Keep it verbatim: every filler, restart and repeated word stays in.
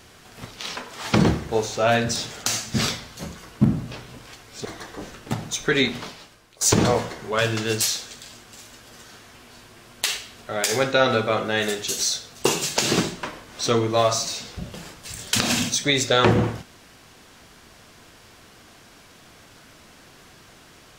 both sides. So it's pretty, see how wide it is. Alright, it went down to about nine inches. So we lost, squeeze down.